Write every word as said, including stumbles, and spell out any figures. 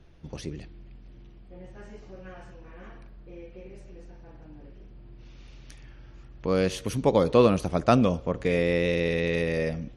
Imposible. En estas seis jornadas sin ganar, ¿qué crees que le está faltando al equipo? Pues, pues un poco de todo nos está faltando, porque